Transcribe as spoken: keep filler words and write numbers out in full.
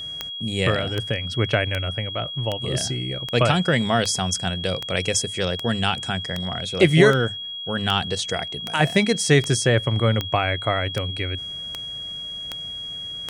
yeah. for other things, which I know nothing about Volvo's yeah. C E O. Like but, conquering Mars sounds kind of dope, but I guess if you're like, we're not conquering Mars, you're like, if you're, we're we're not distracted by I that. think it's safe to say if I'm going to buy a car, I don't give it